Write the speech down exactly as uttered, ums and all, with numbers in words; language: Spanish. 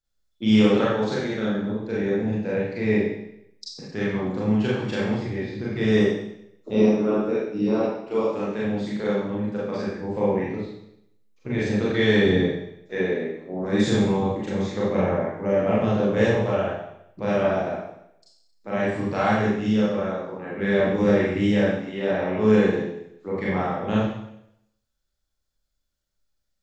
Y otra cosa que también me gustaría comentar es que este, me gusta mucho escuchar música. Yo siento que eh, durante el día escucho bastante música, uno de mis pasatiempos favoritos, porque siento que, eh, como uno dice, uno escucha música para curar el alma tal vez, o para, para, para disfrutar el día, para ponerle algo de alegría al día, algo de lo que más, una